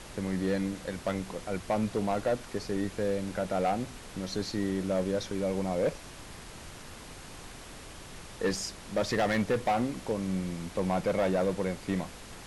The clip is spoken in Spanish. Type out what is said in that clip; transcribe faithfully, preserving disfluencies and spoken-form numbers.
hace muy bien el pan, el pan tomàquet, que se dice en catalán. No sé si lo habías oído alguna vez. Es básicamente pan con tomate rallado por encima.